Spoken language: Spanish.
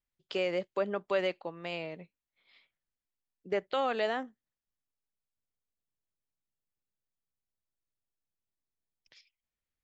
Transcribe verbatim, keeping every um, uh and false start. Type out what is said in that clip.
que después no puede comer. De todo le da.